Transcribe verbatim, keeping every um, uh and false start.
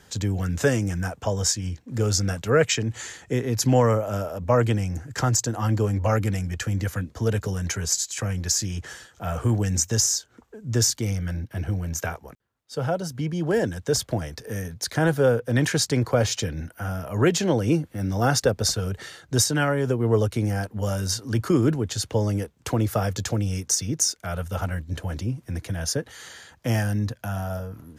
to do one thing and that policy goes in that direction. It's more a, a bargaining, a constant ongoing bargaining between different political interests, trying to see uh, who wins this this game and, and who wins that one. So how does Bibi win at this point? It's kind of a, an interesting question. Uh, originally, in the last episode, the scenario that we were looking at was Likud, which is polling at twenty-five to twenty-eight seats out of the one hundred twenty in the Knesset, and uh,